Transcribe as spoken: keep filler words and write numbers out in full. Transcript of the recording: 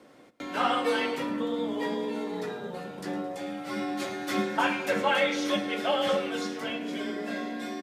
And if I should become a stranger